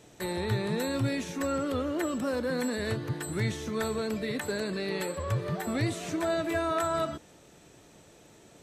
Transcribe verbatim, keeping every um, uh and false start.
विश्वभरने विश्ववन्दितने विश्वव्याप